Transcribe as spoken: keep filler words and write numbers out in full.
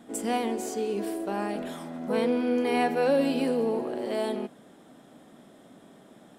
intensified whenever you end.